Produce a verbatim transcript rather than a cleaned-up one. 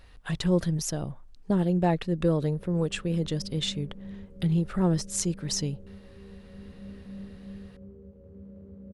I told him so, nodding back to the building from which we had just issued, and he promised secrecy.